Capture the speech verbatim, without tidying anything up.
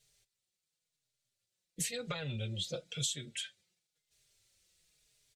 If he abandons that pursuit,